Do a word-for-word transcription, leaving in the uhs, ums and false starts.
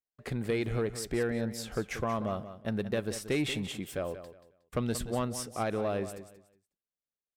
conveyed her experience, her trauma, and the devastation she felt from this once idolized